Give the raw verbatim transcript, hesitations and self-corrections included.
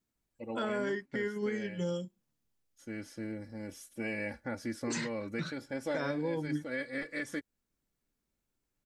Pero bueno, Ay, qué este, buena. sí, sí, este, así son los, de hecho, esa, Cago, esa, mi- esa,